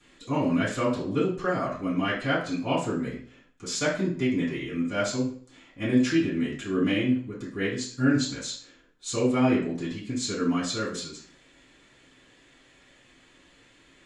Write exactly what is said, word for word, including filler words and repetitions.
Oh, and I felt a little proud when my captain offered me the second dignity in the vessel and entreated me to remain with the greatest earnestness, so valuable did he consider my services.